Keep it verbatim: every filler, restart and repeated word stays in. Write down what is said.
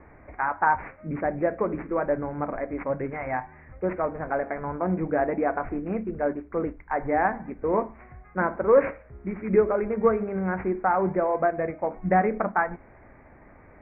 ke atas. Bisa dilihat kok di situ ada nomor episodenya ya. Terus kalau misalnya kalian pengen nonton juga ada di atas ini, tinggal diklik aja gitu. Nah terus di video kali ini gue ingin ngasih tahu jawaban dari dari pertanyaan